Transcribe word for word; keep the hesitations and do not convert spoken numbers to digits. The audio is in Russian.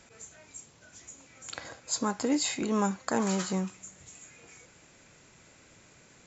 смотреть фильмы комедии